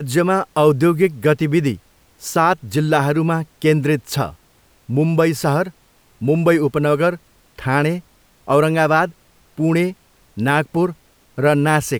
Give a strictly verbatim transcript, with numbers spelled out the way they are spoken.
राज्यमा औद्योगिक गतिविधि सात जिल्लाहरूमा केन्द्रित छ, मुम्बई सहर, मुम्बई उपनगर, ठाणे, औरङ्गाबाद, पुणे, नागपुर र नासिक।